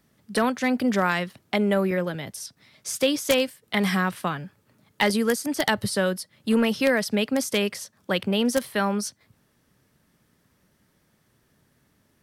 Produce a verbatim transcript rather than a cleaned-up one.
Don't drink and drive, and know your limits. Stay safe and have fun. As you listen to episodes, you may hear us make mistakes like names of films,